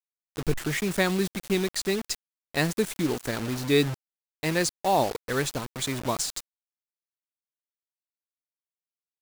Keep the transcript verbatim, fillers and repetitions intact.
The patrician families became extinct, as the feudal families did, and as all aristocracies must.